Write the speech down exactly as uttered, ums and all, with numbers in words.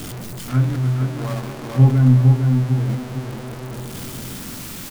Hogan, Hogan, Hogan.